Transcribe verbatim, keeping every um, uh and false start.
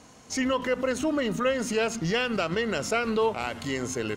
sino que presume influencias y anda amenazando a quien se le